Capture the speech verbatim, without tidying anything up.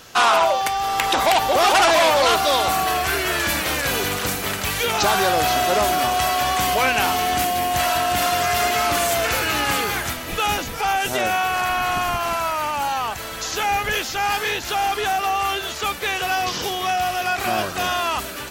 Xavi Alonso, fenómeno. Buena. ¡De España! Ah. Xavi, Xavi, Xavi Alonso, qué gran jugada de la Raza.